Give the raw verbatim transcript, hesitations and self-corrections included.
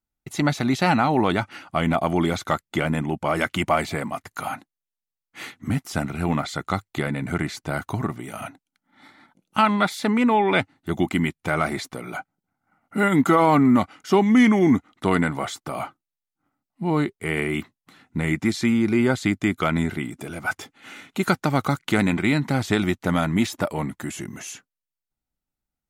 Etsimässä lisää nauloja, aina avulias Kakkiainen lupaa ja kipaisee matkaan. Metsän reunassa Kakkiainen höristää korviaan. Anna se minulle, joku kimittää lähistöllä. Enkä anna, se on minun, toinen vastaa. Voi ei, neiti Siili ja Sitikani riitelevät. Kikattava Kakkiainen rientää selvittämään, mistä on kysymys.